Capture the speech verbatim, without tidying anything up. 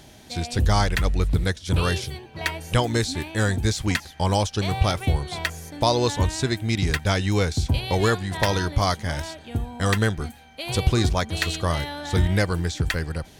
to, to guide and uplift the next generation. Don't miss it, airing this week on all streaming platforms. Follow us on civic media dot U S or wherever you follow your podcast. And remember to please like and subscribe so you never miss your favorite episode.